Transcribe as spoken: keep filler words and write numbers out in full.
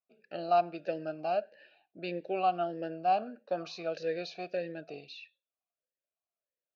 en l'àmbit del mandat, vinculen el mandant com si els hagués fet ell mateix.